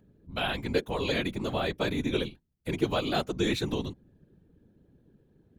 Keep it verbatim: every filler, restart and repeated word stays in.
ബാങ്കിന്റെ കൊള്ളയടിക്കുന്ന വായ്പാ രീതികളിൽ എനിക്ക് വല്ലാത്ത ദേഷ്യം തോന്നുന്നു.